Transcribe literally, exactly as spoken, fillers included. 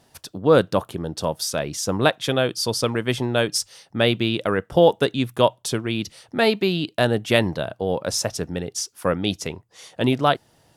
Word document of, say, some lecture notes or some revision notes, maybe a report that you've got to read, maybe an agenda or a set of minutes for a meeting, and you'd like